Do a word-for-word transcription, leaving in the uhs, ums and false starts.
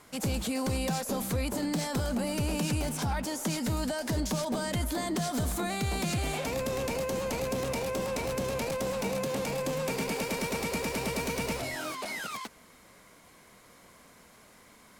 Take you, we are so free to never be. It's hard to see through the control, but it's land of the free.